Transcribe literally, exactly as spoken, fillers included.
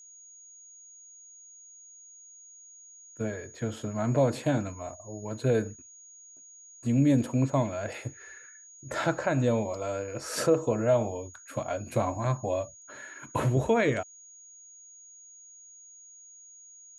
对，就是蛮抱歉的吧，我这迎面冲上来，他看见我了，嘶吼着让我转转化活，我不会呀、